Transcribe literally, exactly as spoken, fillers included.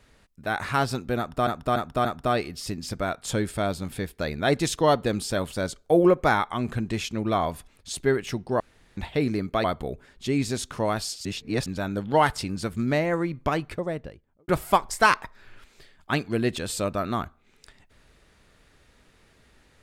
that hasn't been update, update, update, updated since about two thousand fifteen. They describe themselves as all about unconditional love, spiritual growth, and healing Bible, Jesus Christ, and the writings of Mary Baker Eddy. Who the fuck's that? I ain't religious, so I don't know.